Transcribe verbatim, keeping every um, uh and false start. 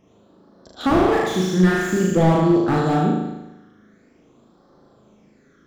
How much is Nasi Briyani Ayam?